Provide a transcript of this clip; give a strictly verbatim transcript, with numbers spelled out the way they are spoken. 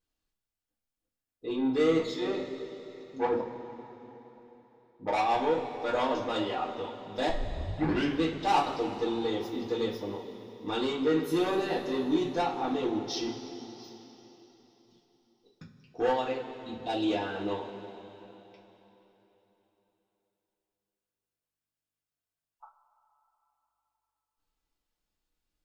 E invece, bravo, però ho sbagliato. Beh, ho inventato il, tele- il telefono, ma l'invenzione è attribuita a Meucci. Cuore italiano.